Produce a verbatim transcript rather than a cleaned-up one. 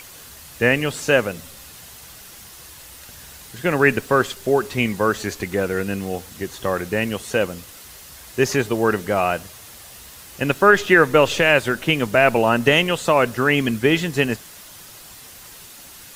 Daniel seven. We're just going to read the first fourteen verses together, and then we'll get started. Daniel seven. This is the word of God. In the first year of Belshazzar, king of Babylon, Daniel saw a dream and visions in his